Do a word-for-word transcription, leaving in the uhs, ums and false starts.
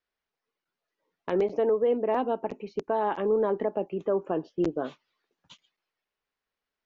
El mes de novembre va participar en una altra petita ofensiva.